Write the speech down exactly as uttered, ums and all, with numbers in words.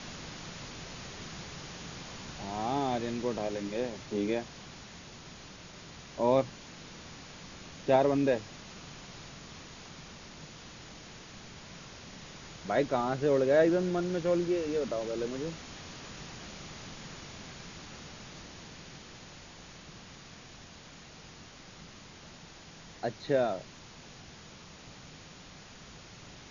हाँ आर्यन को उठा लेंगे, ठीक है। और चार बंदे भाई कहाँ से उड़ गया एकदम मन में छोड़ के, ये बताओ पहले मुझे। अच्छा